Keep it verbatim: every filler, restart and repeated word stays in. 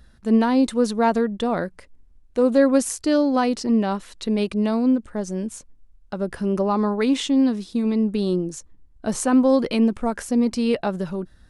The night was rather dark, though there was still light enough to make known the presence of a conglomeration of human beings assembled in the proximity of the hotel.